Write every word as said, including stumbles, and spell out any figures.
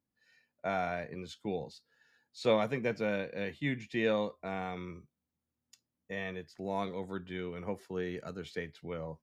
uh, in the schools. So I think that's a, a huge deal, um, and it's long overdue, and hopefully other states will